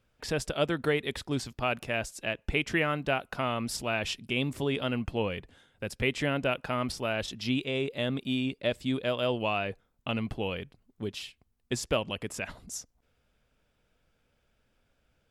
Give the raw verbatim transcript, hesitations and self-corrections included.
Access to other great exclusive podcasts at patreon.com slash gamefully unemployed. That's patreon.com slash G-A-M-E-F-U-L-L-Y unemployed, which is spelled like it sounds.